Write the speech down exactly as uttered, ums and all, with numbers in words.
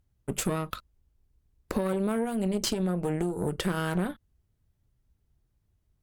ocwak pol ma rangine tye ma bulu otara